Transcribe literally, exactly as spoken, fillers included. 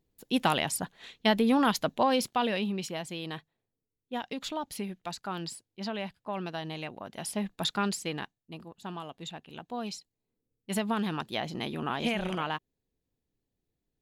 Italiassa. Jäätiin junasta pois, paljon ihmisiä siinä. Ja yksi lapsi hyppäsi kans, ja se oli ehkä kolme- tai neljävuotias. Se hyppäsi kans siinä niin kuin samalla pysäkillä pois. Ja sen vanhemmat jäi sinne junaan. Ja juna